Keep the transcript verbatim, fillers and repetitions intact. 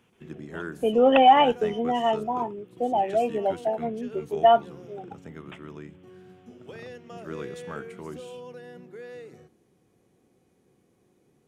C'est lauréat était généralement en effet la veille de la cérémonie des Stars du cinéma. I think it was really, uh, it was really a smart choice.